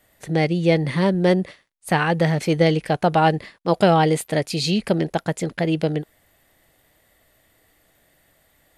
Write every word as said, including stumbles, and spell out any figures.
استثماريا هاما ساعدها في ذلك طبعا موقعها الاستراتيجي كمنطقة قريبة من